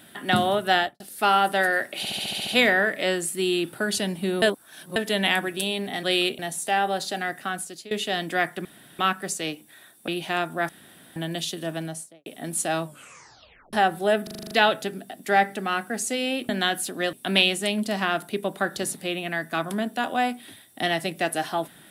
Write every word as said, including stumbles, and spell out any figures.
know that Father Hare is the person who lived in Aberdeen and established in our Constitution direct democracy. We have an initiative in the state, and so have lived out direct democracy, and that's really amazing to have people participating in our government that way, and I think that's a healthy